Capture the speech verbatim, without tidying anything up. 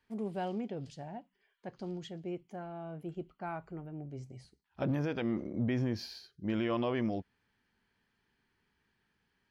budu velmi dobře, tak to může být výhybka k novému biznisu. A dnes je ten biznis miliónový,